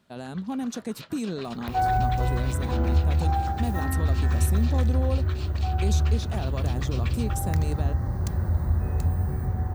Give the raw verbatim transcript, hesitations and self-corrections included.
hanem csak egy pillanatnak az érzelme. Tehát, hogy meglátsz valakit a színpadról, és, és elvarázsol a kék szemével.